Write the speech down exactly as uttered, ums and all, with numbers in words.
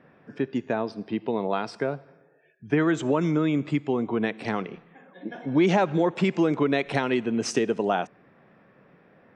fifty thousand people in Alaska. There is one million people in Gwinnett County. We have more people in Gwinnett County than the state of Alaska.